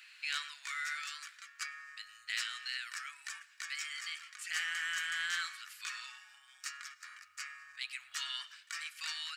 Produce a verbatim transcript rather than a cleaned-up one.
on the world. Been down that road many times before, making war before